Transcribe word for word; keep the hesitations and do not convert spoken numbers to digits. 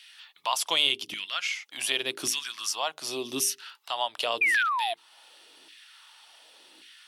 Baskonya'ya gidiyorlar. Üzerinde Kızıl Yıldız var. Kızıl Yıldız tamam kağıt üzerinde